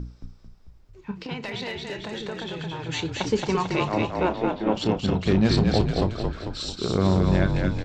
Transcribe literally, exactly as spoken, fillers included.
OK, takže, takže dokážeš narušiť. Asi s tým OK. Absolutne OK. Nie som od nejaký